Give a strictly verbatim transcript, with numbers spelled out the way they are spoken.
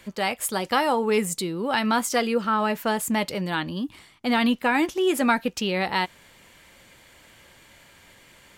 Text, like I always do, I must tell you how I first met Indrani. Indrani currently is a marketeer at